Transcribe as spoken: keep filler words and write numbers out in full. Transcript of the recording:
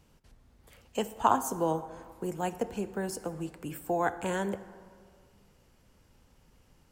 If possible, we'd like the papers a week before and